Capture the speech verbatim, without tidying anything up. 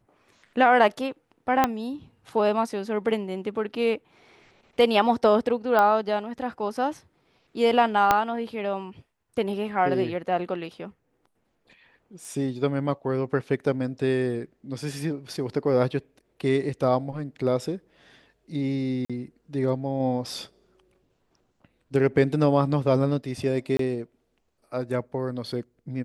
La verdad que para mí fue demasiado sorprendente porque teníamos todo estructurado ya nuestras cosas y de la nada nos dijeron, tenés que dejar de Sí, irte al colegio. sí, yo también me acuerdo perfectamente, no sé si, si vos te acordás, yo, que estábamos en clase y, digamos, de repente nomás nos dan la noticia de que allá por, no sé, mi-